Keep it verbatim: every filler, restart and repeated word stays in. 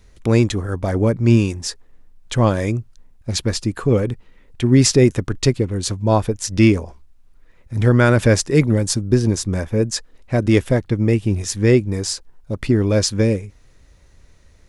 explained to her by what means, trying, as best he could, to restate the particulars of Moffat's deal. And her manifest ignorance of business methods had the effect of making his vagueness appear less vague.